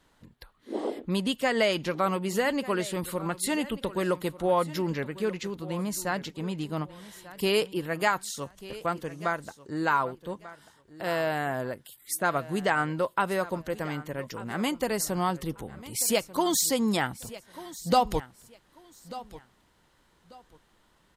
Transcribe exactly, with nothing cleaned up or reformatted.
Mi dica lei, Giordano Biserni, con le sue informazioni tutto quello che può aggiungere, perché io ho ricevuto dei messaggi che mi dicono che il ragazzo, per quanto riguarda l'auto eh, che stava guidando, aveva completamente ragione. A me interessano altri punti. Si è consegnato dopo